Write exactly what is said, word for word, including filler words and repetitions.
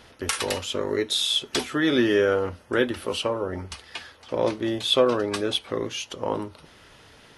before, so it's it's really uh, ready for soldering. So I'll be soldering this post on